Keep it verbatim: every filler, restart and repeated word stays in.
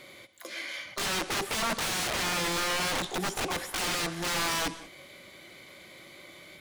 Piosenka oczywiście powstała w